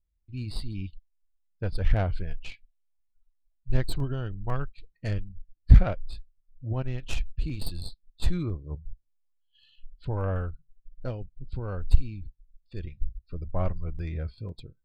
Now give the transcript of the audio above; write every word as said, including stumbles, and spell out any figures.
B C, that's a half inch. Next we're going to mark and cut one inch pieces, two of them, for our L for our T fitting for the bottom of the uh, filter.